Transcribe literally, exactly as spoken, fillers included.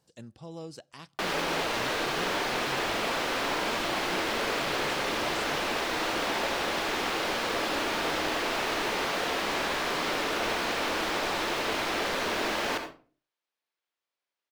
and Polo's active